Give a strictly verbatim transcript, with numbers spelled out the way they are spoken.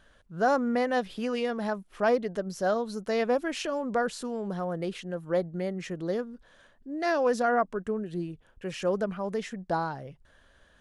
The men of Helium have prided themselves that they have ever shown Barsoom how a nation of red men should live. Now is our opportunity to show them how they should die.